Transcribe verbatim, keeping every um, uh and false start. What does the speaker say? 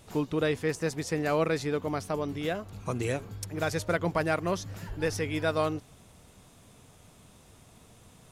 Cultura i Festes, Vicent Lleó, regidor, com està? Bon dia. Bon dia. Gràcies per acompanyar-nos. De seguida, doncs,